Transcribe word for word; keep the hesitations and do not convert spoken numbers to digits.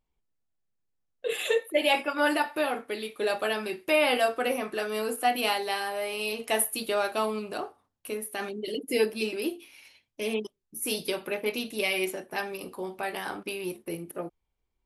Sería como la peor película para mí, pero por ejemplo, a mí me gustaría la de Castillo Vagabundo, que es también del estudio Gilby. Eh, sí, yo preferiría esa también como para vivir dentro.